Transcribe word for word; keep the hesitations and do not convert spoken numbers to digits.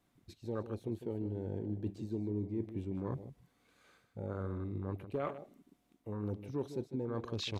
parce qu'ils ont l'impression de faire une, une bêtise homologuée, plus ou moins. Euh, en tout cas, on a toujours cette même impression.